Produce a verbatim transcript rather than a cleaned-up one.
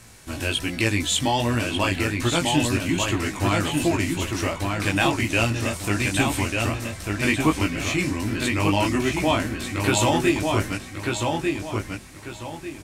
has been getting smaller as like getting productions that used to require a forty-foot truck can now be done in a thirty-two-foot truck. An equipment machine room is no longer required because all the equipment because all the equipment because all the